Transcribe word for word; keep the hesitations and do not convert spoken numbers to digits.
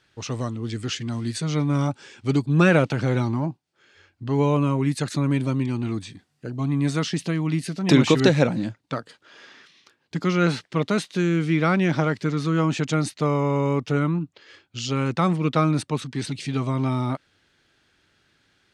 poszowani ludzie wyszli na ulicę, że na, według mera Teheranu było na ulicach co najmniej dwa miliony ludzi. Jakby oni nie zeszli z tej ulicy, to nie Tylko ma siły. w Teheranie. Tak. Tylko że protesty w Iranie charakteryzują się często tym, że tam w brutalny sposób jest likwidowana